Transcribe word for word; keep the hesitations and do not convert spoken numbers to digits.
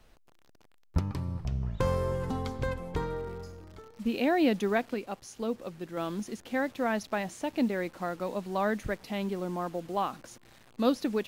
The area directly upslope of the drums is characterized by a secondary cargo of large rectangular marble blocks, most of which